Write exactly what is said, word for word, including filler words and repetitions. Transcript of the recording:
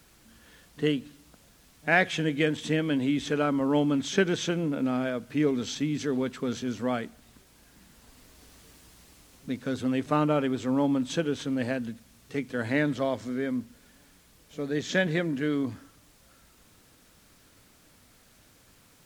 take action against him, and he said, I'm a Roman citizen, and I appeal to Caesar, which was his right. Because when they found out he was a Roman citizen, they had to take their hands off of him. So they sent him to